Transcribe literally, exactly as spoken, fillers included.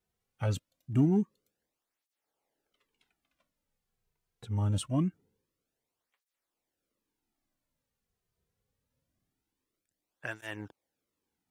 as normal to minus one. And then